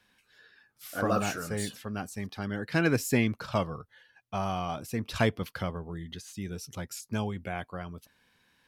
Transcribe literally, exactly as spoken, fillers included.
from I love that shrooms. Same, from that same time era. Kind of the same cover, uh, same type of cover where you just see this like snowy background with